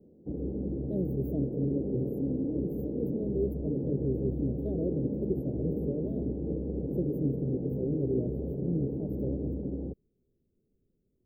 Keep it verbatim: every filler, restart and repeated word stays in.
As the Sonic community has seen, Sega's mandates on the characterization of Shadow have been criticized for a while. Sega seems to be preferring that he acts extremely hostile